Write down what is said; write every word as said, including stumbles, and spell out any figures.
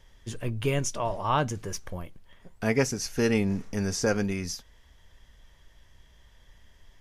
is against all odds at this point. I guess it's fitting in the seventies